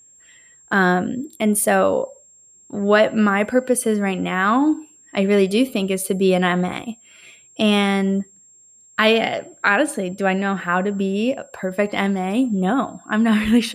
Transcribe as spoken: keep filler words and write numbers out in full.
Um, and so what my purpose is right now, I really do think is to be an M A. And I uh, honestly, do I know how to be a perfect M A? No, I'm not really sure.